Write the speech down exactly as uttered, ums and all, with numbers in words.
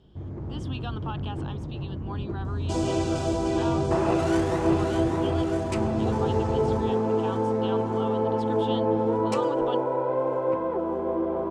This week on the podcast, I'm speaking with Morning Reverie and spouse, Felix. You can find their Instagram accounts down below in the description, along with a bunch.